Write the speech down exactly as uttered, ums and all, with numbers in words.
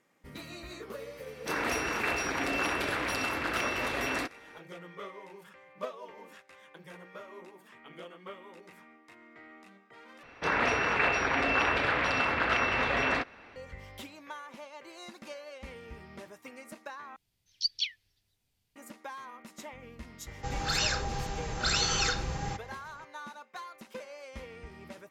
I'm gonna move, move, I'm gonna move, I'm gonna move. Keep my head in the game, everything is about, is about to change.